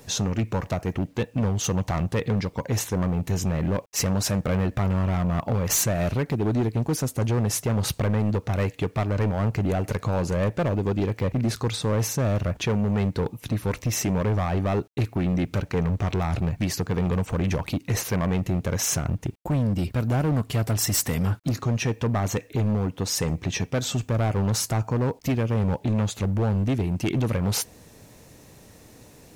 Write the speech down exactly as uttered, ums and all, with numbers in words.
sono riportate tutte, non sono tante, è un gioco estremamente snello. Siamo sempre nel panorama O S R, che devo dire che in questa stagione stiamo spremendo parecchio, parleremo anche di altre cose, eh, però devo dire che il discorso O S R c'è un momento di fortissimo revival e quindi perché non parlarne, visto che vengono fuori giochi estremamente interessanti. Quindi, per dare un'occhiata al sistema, il concetto base è molto semplice. Per superare un ostacolo tireremo il nostro buon D venti e dovremo